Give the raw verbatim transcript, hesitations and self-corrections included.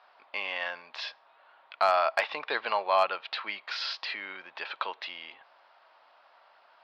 and uh, I think there have been a lot of tweaks to the difficulty